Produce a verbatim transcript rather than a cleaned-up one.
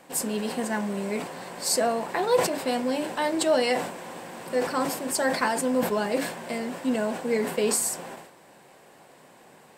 It's me because I'm weird. So I like their family. I enjoy it. Their constant sarcasm of life and, you know, weird face